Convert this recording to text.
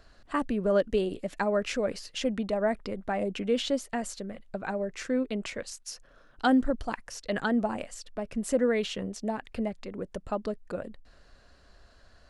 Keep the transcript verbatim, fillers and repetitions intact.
Happy will it be if our choice should be directed by a judicious estimate of our true interests, unperplexed and unbiased by considerations not connected with the public good.